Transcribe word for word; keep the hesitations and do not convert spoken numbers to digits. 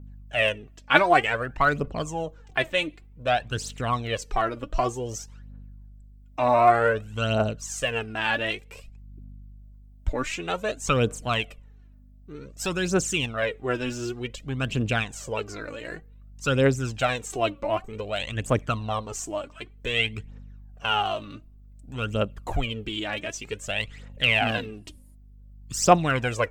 And I don't like every part of the puzzle. I think that the strongest part of the puzzles are the cinematic portion of it. So it's like, so there's a scene, right, where there's this, we, we mentioned giant slugs earlier. So there's this giant slug blocking the way, and it's like the mama slug, like big, um, the queen bee, I guess you could say. And mm. somewhere there's like